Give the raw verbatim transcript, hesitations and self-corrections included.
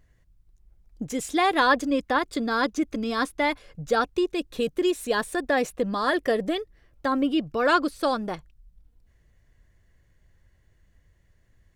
जिसलै राजनेता चुनाऽ जित्तने आस्तै जाति ते खेतरी सियासत दा इस्तेमाल करदे न तां मिगी बड़ा गुस्सा औंदा ऐ।